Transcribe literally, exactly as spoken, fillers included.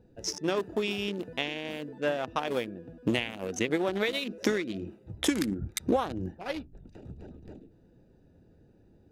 a Snow Queen, and the Highwayman. Now, is everyone ready? Three, two, one, fight!